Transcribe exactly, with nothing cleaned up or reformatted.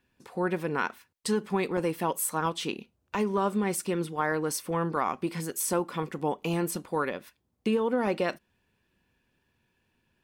supportive enough to the point where they felt slouchy. I love my Skims wireless form bra because it's so comfortable and supportive. The older I get,